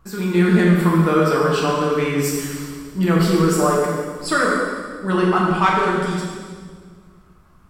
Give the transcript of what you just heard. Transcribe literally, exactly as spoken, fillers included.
Because we knew him from those original movies. You know, he was like sort of really unpopular, geeky